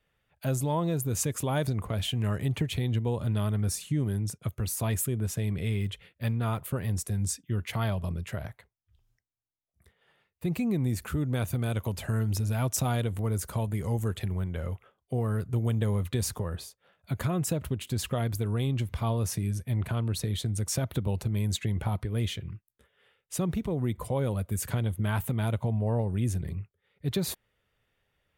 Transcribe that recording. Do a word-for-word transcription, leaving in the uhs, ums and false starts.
as long as the six lives in question are interchangeable anonymous humans of precisely the same age and not, for instance, your child on the track. Thinking in these crude mathematical terms is outside of what is called the Overton window, or the window of discourse, a concept which describes the range of policies and conversations acceptable to mainstream population. Some people recoil at this kind of mathematical moral reasoning. It just